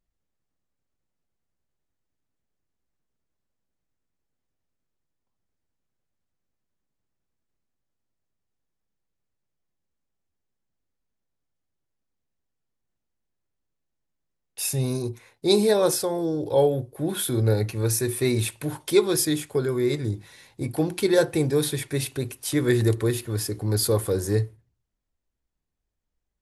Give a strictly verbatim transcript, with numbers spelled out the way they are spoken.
Sim. Em relação ao ao curso, né, que você fez, por que você escolheu ele e como que ele atendeu suas perspectivas depois que você começou a fazer?